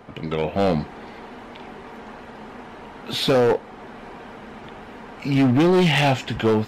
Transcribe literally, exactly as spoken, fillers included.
I can go home. So you really have to go